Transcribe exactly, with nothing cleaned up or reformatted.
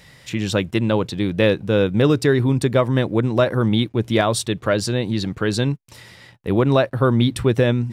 She just like didn't know what to do. The the military junta government wouldn't let her meet with the ousted president. He's in prison. They wouldn't let her meet with him.